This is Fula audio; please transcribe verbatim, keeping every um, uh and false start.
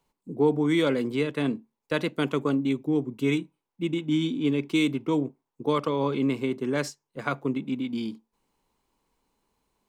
goobu wiyole njiyeten tati pentagon ɗi goobu giri ɗiɗi ɗi ina keedi dow goto o ina heedi les e hakkunde ɗiɗi ɗi